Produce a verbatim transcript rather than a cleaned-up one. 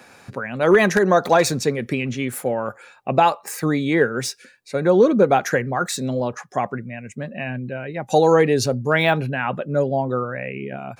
brand. I ran trademark licensing at P and G for about three years. So I know a little bit about trademarks and intellectual property management. And uh, yeah, Polaroid is a brand now, but no longer a uh,